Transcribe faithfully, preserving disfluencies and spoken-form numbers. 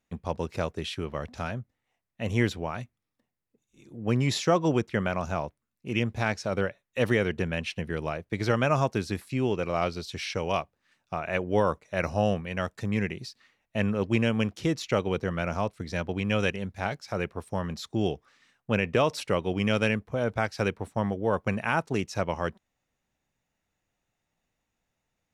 public health issue of our time. And here's why. When you struggle with your mental health, it impacts other every other dimension of your life, because our mental health is a fuel that allows us to show up uh, at work, at home, in our communities. And we know when kids struggle with their mental health, for example, we know that impacts how they perform in school. When adults struggle, we know that impacts how they perform at work. When athletes have a hard